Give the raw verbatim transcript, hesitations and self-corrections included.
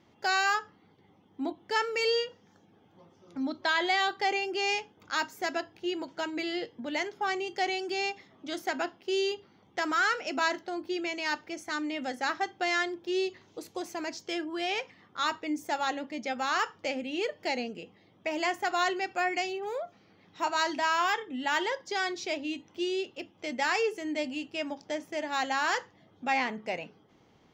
का मुकम्मिल मुताला करेंगे। आप सबक की मुकम्मिल बुलंद ख्वानी करेंगे। जो सबक की तमाम इबारतों की मैंने आपके सामने वजाहत बयान की, उसको समझते हुए आप इन सवालों के जवाब तहरीर करेंगे। पहला सवाल मैं पढ़ रही हूँ। हवालदार लालक जान शहीद की इब्तिदाई ज़िंदगी के मुख्तसर हालात बयान करें।